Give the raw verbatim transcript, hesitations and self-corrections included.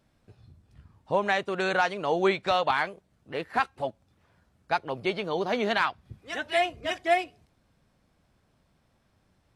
Hôm nay tôi đưa ra những nội quy cơ bản để khắc phục. Các đồng chí chiến hữu thấy như thế nào? Nhất trí, nhất trí.